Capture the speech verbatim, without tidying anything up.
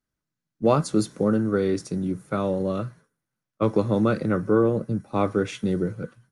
Watts was born and raised in Eufaula, Oklahoma in a rural, impoverished neighborhood.